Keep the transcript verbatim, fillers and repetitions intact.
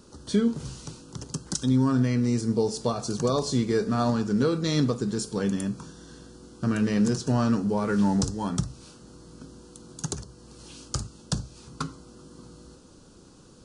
two. And you want to name these in both spots as well, so you get not only the node name, but the display name. I'm going to name this one Water Normal one.